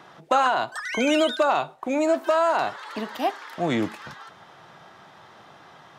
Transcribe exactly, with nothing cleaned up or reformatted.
오빠! 국민 오빠! 국민 오빠! 이렇게? 어, 이렇게.